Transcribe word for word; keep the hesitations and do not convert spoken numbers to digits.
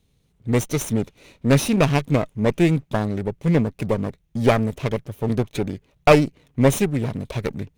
Mister Smith, ꯉꯁꯤ ꯅꯍꯥꯛꯅ ꯃꯇꯦꯡ ꯄꯥꯡꯂꯤꯕ ꯄꯨꯝꯅꯃꯛꯀꯤꯗꯃꯛ ꯌꯥꯝꯅ ꯊꯥꯒꯠꯄ ꯐꯣꯡꯗꯣꯛꯆꯔꯤ꯫ ꯑꯩ ꯃꯁꯤꯕꯨ ꯌꯥꯝꯅ ꯊꯥꯒꯠꯂꯤ!